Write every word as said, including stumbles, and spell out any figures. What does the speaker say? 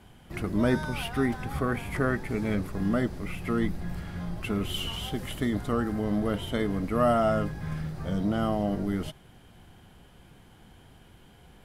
To Maple Street, the First Church, and then from Maple Street to sixteen thirty-one West Haven Drive, and now we're